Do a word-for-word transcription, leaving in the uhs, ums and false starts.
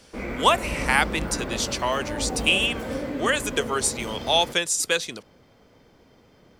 What happened to this Chargers team? Where's the diversity on offense, especially in the